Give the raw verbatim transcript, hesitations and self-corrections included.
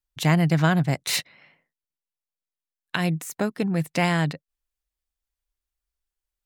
Janet Ivanovich. I'd spoken with Dad.